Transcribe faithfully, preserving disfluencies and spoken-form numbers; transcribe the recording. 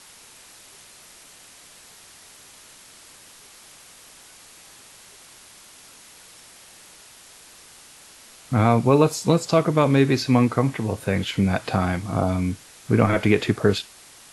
Uh, well, let's let's talk about maybe some uncomfortable things from that time. Um, we don't have to get too personal.